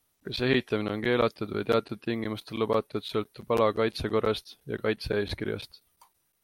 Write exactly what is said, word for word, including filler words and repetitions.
Kas ehitamine on keelatud või teatud tingimustel lubatud, sõltub ala kaitsekorrast ja kaitse-eeskirjast.